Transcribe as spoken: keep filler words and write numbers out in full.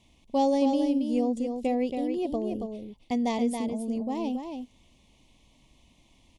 Well, I well, mean, I mean yielded very, very amiably, amiably, and that and is that the is only, the only way. way.